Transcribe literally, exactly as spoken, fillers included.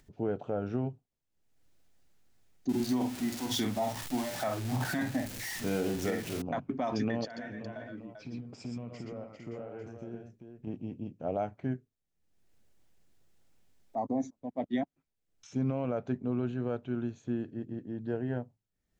pour être à jour. Toujours, il faut se battre pour être à jour. Euh, exactement. La plupart des challenges. Sinon, sinon tu, vas, tu vas rester à la queue. Pardon, je ne comprends pas bien. Sinon, la technologie va te laisser et, et, et derrière.